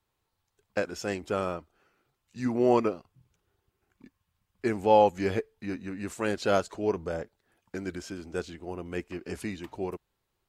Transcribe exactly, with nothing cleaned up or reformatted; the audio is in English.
at the same time, you want to involve your, your your franchise quarterback in the decision that you're going to make if he's your quarterback.